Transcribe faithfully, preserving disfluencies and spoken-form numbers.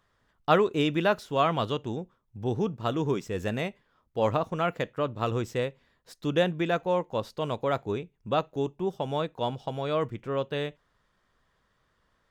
আৰু এইবিলাক চোৱাৰ মাজতো বহুত ভালো হৈছে যেনে পঢ়া-শুনাৰ ক্ষেত্ৰত ভাল হৈছে ষ্টুডেন্টবিলাকৰ কষ্ট নকৰাকৈ বা ক'তো সময় কম সময়ৰ ভিতৰতে